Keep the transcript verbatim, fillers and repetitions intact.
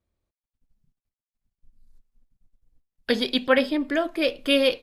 Oye, y por ejemplo, ¿qué, qué,